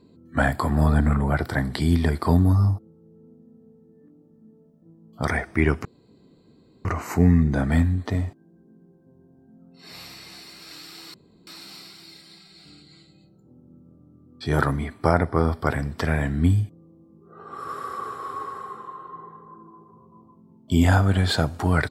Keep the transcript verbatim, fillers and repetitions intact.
Me acomodo en un lugar tranquilo y cómodo. Respiro profundamente. Cierro mis párpados para entrar en mí. Y abro esa puerta